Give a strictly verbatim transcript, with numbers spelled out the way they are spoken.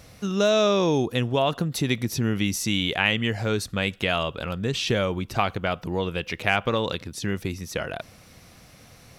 Hello, and welcome to the Consumer V C. I am your host, Mike Gelb, and on this show, we talk about the world of venture capital and consumer-facing startup.